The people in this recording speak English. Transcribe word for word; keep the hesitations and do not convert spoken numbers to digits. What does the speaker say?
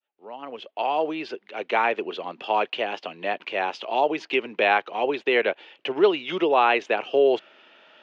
Ron was always a, a guy that was on podcast, on Netcast, always giving back, always there to, to really utilize that whole